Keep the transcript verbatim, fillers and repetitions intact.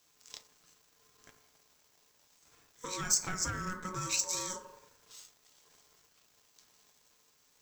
Я сказала, подожди.